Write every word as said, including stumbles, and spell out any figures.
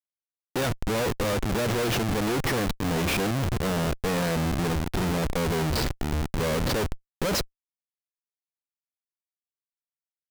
Yeah, well, uh, congratulations on your transformation, uh, and, you know, putting out others. Uh, so, let's